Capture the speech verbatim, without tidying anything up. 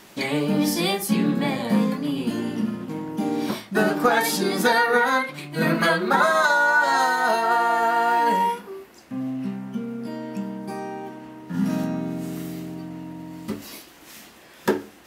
days since you met me. The questions that run in my mind.